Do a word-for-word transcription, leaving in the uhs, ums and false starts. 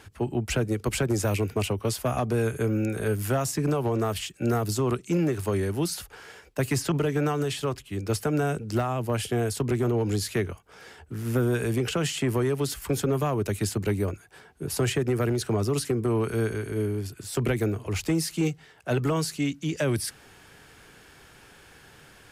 uprzedni, poprzedni zarząd marszałkostwa, aby wyasygnował na, na wzór innych województw takie subregionalne środki dostępne dla właśnie subregionu łomżyńskiego. W większości województw funkcjonowały takie subregiony. W sąsiednim warmińsko-mazurskim był y, y, subregion olsztyński, elbląski i ełcki.